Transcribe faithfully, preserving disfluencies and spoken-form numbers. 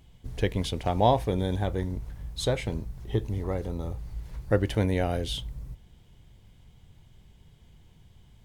taking some time off and then having session hit me right in the right between the eyes.